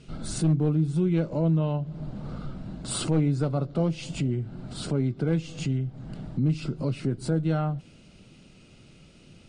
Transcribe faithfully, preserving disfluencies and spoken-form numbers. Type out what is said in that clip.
Symbolizuje ono w swojej zawartości, w swojej treści myśl oświecenia,